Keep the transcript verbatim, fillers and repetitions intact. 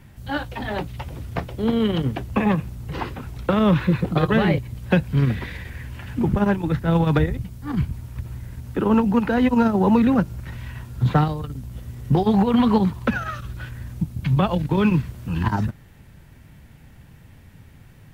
Oh, bay. Upahan mo kastawa, bay. Pero anugon kayo nga, wa mo'y liwat. Saon, buugon mago. Baugon.